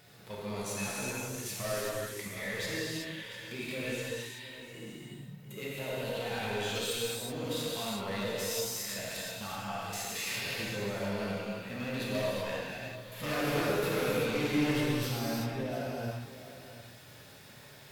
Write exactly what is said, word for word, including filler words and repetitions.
Pokemon Snap as far as comparison, because it felt like yeah, it was just almost on rails, except not obviously. People were like, it might as well have been. Yeah, for the game design, yeah.